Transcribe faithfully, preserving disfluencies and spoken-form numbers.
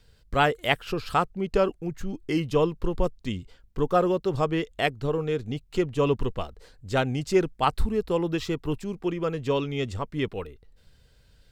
প্রায় একশো সাত মিটার উঁচু এই জলপ্রপাতটি প্রকারগতভাবে এক ধরনের নিক্ষেপ জলপ্রপাত, যা নীচের পাথুরে তলদেশে প্রচুর পরিমাণে জল নিয়ে ঝাঁপিয়ে পড়ে।